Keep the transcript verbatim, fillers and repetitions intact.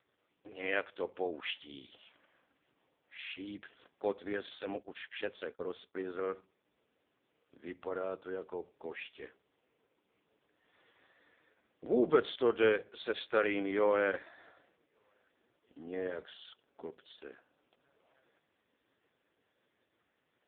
Nějak to pouští. Šíp v kotvě se mu už všecek rozplizl. Vypadá to jako koště. Vůbec to jde se starým Joe nějak z kopce.